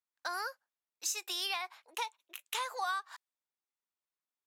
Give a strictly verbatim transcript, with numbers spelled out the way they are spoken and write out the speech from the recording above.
嗯，是敌人，开开火！